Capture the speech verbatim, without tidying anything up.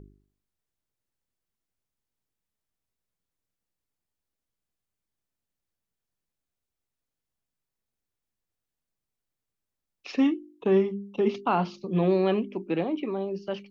Sim, tem, tem espaço. Não é muito grande, mas acho que